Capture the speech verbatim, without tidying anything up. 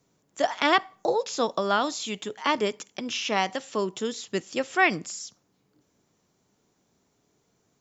The app also allows you to edit and share the photos with your friends.